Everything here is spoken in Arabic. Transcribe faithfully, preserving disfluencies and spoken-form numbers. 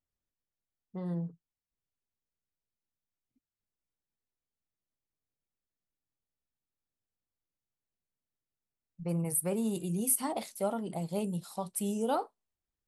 امم. بالنسبة لي إليسا اختيار الأغاني خطيرة.